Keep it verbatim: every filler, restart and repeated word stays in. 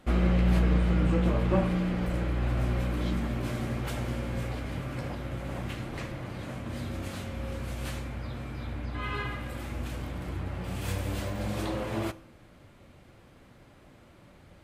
Şöyle tarafta.